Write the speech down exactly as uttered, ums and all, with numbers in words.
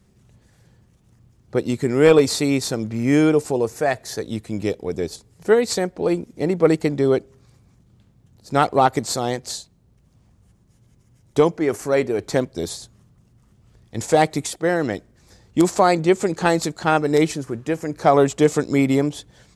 But you can really see some beautiful effects that you can get with this. Very simply, anybody can do it. It's not rocket science. Don't be afraid to attempt this. In fact, experiment. You'll find different kinds of combinations with different colors, different mediums.